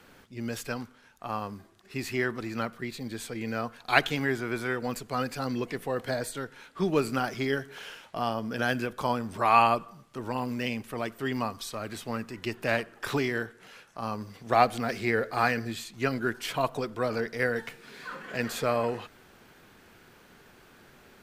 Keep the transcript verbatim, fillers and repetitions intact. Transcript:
You missed him. Um, he's here, but he's not preaching, just so you know. I came here as a visitor once upon a time looking for a pastor who was not here, um, and I ended up calling Rob the wrong name for like three months, so I just wanted to get that clear. Um, Rob's not here. I am his younger chocolate brother, Eric, and so